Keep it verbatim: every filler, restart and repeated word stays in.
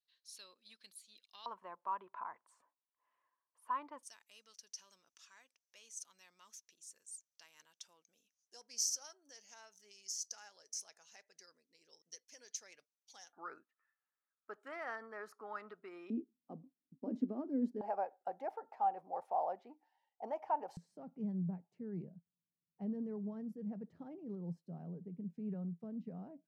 so you can see all of their body parts. Scientists are able to tell them apart based on their mouthpieces, Diana told me. There'll be some that have these stylets, like a hypodermic needle, that penetrate a plant root. But then there's going to be a bunch of others that have a, a different kind of morphology, and they kind of suck in bacteria. And then there are ones that have a tiny little stylet that can feed on fungi,